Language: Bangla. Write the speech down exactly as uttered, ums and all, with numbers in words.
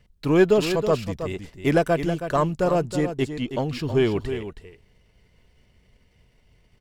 ত্রয়োদশ শতাব্দীতে এলাকাটি কামতা রাজ্যের একটি অংশ হয়ে ওঠে।